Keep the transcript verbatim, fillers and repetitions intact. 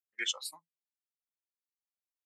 جيش اصلا.